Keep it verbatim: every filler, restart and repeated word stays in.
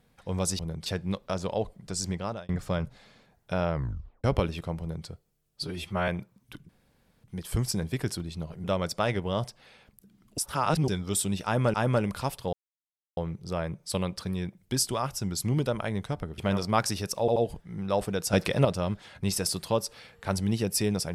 Und was ich, ich halt, also auch, das ist mir gerade eingefallen, ähm, körperliche Komponente. So, ich meine, mit fünfzehn entwickelst du dich noch, damals beigebracht, dann wirst du nicht einmal, einmal im Kraftraum sein, sondern trainieren, bis du achtzehn bist, nur mit deinem eigenen Körpergewicht. Ich meine, das mag sich jetzt auch, auch im Laufe der Zeit geändert haben. Nichtsdestotrotz kannst du mir nicht erzählen, dass ein